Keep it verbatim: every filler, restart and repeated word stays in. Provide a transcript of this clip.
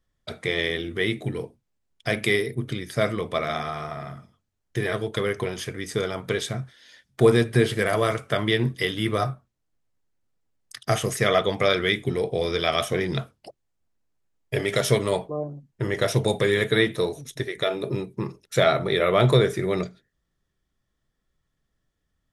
a que el vehículo hay que utilizarlo para tener algo que ver con el servicio de la empresa, puedes desgravar también el IVA asociado a la compra del vehículo o de la gasolina. En mi caso no. Bueno, En mi caso puedo pedir el crédito justificando, mm, mm, o sea, ir al banco y decir, bueno,